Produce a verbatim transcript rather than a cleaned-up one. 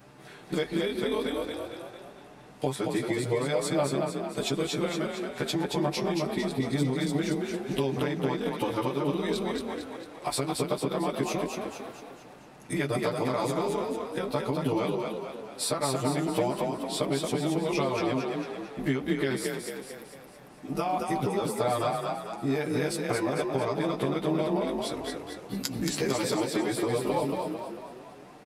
Posvetīgi izborījās jādara, taču dočevēme, taču meķi mačumāti izbīgi izbori izmežu, добрый дойдет, кто-то вода буду избори. А сега са така драматично. И jedan takav razgovor, jedan takav duel, sa razumnim tonom, sa međusobnim uvažavanjem, bio bi gest. Da, i druga strana je, je spremna da poradi na tome da normalimo se. Da li se motivi za to?